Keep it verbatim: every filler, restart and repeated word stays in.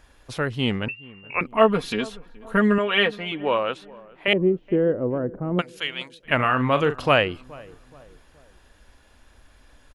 are human. On Arbusis, criminal as he was, had his share of our common feelings and our mother clay.